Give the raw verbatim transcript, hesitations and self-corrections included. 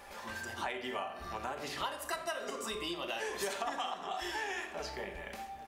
入りはもう何にしろあれ使ったら嘘ついていいまである。確かにね。